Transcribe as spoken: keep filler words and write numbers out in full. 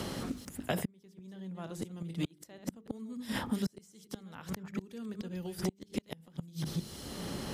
für mich als Wienerin war das immer mit Wegzeiten verbunden und das ist sich dann nach dem Studium mit der Berufstätigkeit einfach nicht